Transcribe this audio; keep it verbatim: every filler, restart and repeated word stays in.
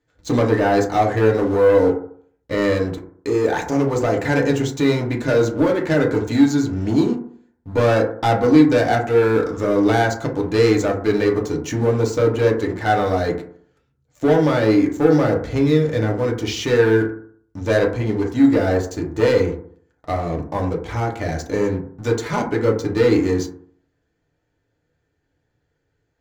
some other guys out here in the world. And it, I thought it was like kind of interesting because one, it kind of confuses me, but I believe that after the last couple of days, I've been able to chew on the subject and kind of like form my, form my opinion. And I wanted to share that opinion with you guys today um, on the podcast. And the topic of today is